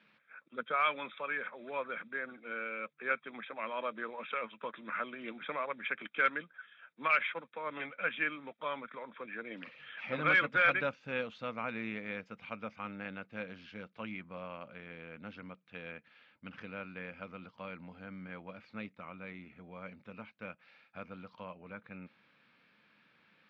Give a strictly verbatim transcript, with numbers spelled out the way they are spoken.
لتعاون صريح وواضح بين قيادة المجتمع العربي ورؤساء السلطات المحلية المجتمع العربي بشكل كامل مع الشرطة من أجل مقاومة العنف الجريمي. حينما تتحدث أستاذ علي تتحدث عن نتائج طيبة نجمت من خلال هذا اللقاء المهم وأثنيت عليه وامتدحت هذا اللقاء، ولكن